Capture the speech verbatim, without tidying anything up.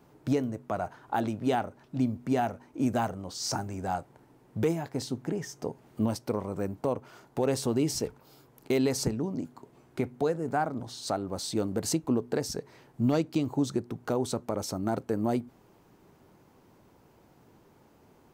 viene para aliviar, limpiar y darnos sanidad. Ve a Jesucristo, nuestro Redentor. Por eso dice, Él es el único que puede darnos salvación. Versículo trece, no hay quien juzgue tu causa para sanarte, no hay